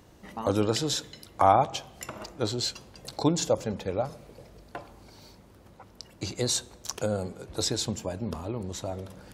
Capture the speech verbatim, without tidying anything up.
Also das ist Art, das ist Kunst auf dem Teller. Ich esse äh, das jetzt zum zweiten Mal und muss sagen,